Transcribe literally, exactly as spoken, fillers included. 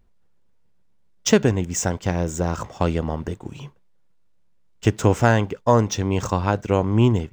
چه بنویسم که از زخم‌هایمان بگوییم؟ که تفنگ آنچه می‌خواهد را می‌نویسد.